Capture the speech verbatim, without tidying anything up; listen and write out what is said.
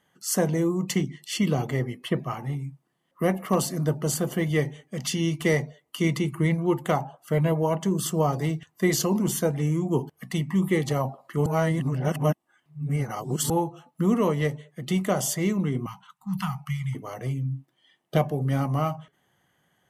ဆယ်လေးဦးထိရှိလာခဲ့ပြီဖြစ်ပါတယ်။ Red Cross in the Pacific ရဲ့အကြီးအကဲ Katie Greenwood က Vanuatu အစိုးရသည်သေဆုံးသူဆယ်လေးဦးကိုအတည်ပြုခဲ့ကြောင်းပြောရင်းမိရာဦးဆိုမြို့တော်ရဲ့အဓိကဆေးရုံတွေမှာကုသပေးနေပါတယ်။ဓာတ်ပုံများမှာ